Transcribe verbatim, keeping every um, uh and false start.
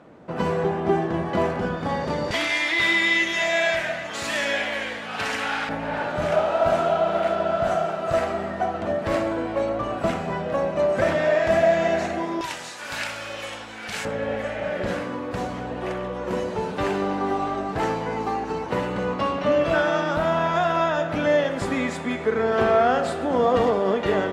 Keras